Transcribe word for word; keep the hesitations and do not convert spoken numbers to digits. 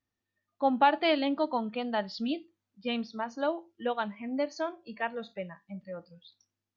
Comparte elenco con Kendall Smith, James Maslow, Logan Henderson y Carlos Pena, entre otros.